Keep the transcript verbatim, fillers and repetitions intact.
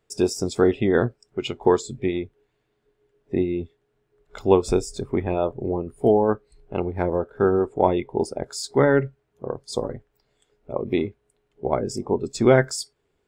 distance right here, which of course would be the closest if we have one, four, and we have our curve y equals x squared, or sorry, that would be y is equal to two x.